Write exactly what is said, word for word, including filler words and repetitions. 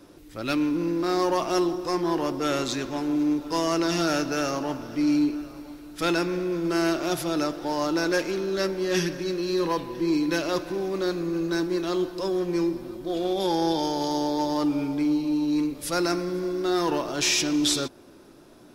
فلما رأى القمر بازغا قال هذا ربي فلما أفل قال لئن لم يهدني ربي لأكونن من القوم الضالين فلما رأى الشمس